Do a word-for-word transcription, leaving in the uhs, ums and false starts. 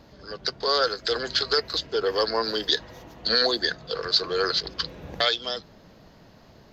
No te puedo adelantar muchos datos, pero vamos muy bien, muy bien para resolver el asunto. Hay más